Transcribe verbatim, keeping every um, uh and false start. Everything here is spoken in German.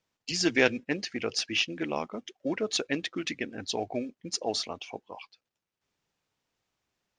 Diese werden entweder zwischengelagert oder zur endgültigen Entsorgung ins Ausland verbracht.